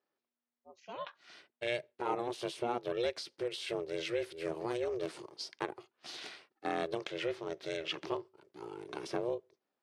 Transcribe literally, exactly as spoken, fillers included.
Et parlons ce soir de l'expulsion des Juifs du Royaume de France. Alors, euh, donc les Juifs ont été, j'apprends, grâce à vous,